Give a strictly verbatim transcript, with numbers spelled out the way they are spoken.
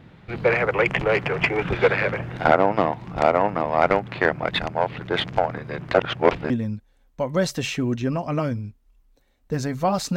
We better have it late tonight, don't you, if we're going to have it? I don't know. I don't know. I don't care much. I'm awfully disappointed. It took us both. But rest assured, you're not alone. There's a vast